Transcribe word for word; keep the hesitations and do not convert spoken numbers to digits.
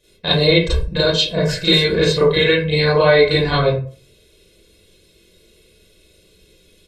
An eighth Dutch exclave is located nearby Ginhoven.